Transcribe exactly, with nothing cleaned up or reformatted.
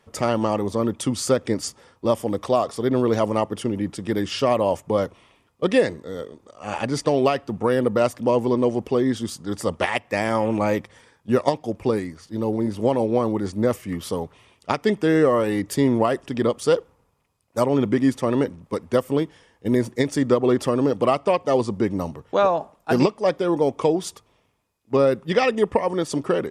timeout. It was under two seconds left on the clock, so they didn't really have an opportunity to get a shot off. But, again, uh, I just don't like the brand of basketball Villanova plays. It's a back down like your uncle plays, you know, when he's one-on-one with his nephew. So I think they are a team ripe to get upset, not only in the Big East tournament, but definitely in the N C double A tournament. But I thought that was a big number. Well, It, it looked like they were going to coast, but you got to give Providence some credit.